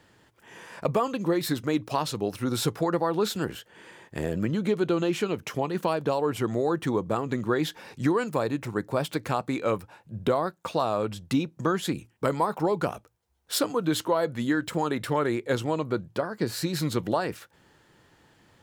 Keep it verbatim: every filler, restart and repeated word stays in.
Abounding Grace is made possible through the support of our listeners. And when you give a donation of twenty-five dollars or more to Abounding Grace, you're invited to request a copy of Dark Clouds, Deep Mercy by Mark Rogop. Some would describe the year twenty twenty as one of the darkest seasons of life.